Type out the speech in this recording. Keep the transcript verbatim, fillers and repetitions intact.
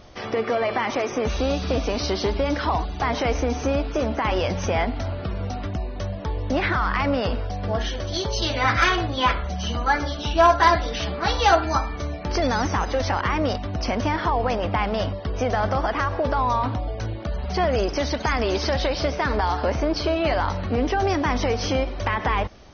对各类办税信息进行实时监控，办税信息近在眼前。你好，艾米。我是机器人艾米，请问您需要办理什么业务？智能小助手艾米全天候为你待命，记得多和它互动哦。这里就是办理涉税事项的核心区域了，云桌面办税区搭载